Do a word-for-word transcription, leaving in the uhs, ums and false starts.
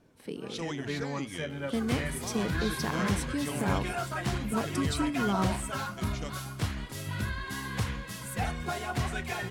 for you. So what you're saying is, the next tip is to ask yourself, what did you love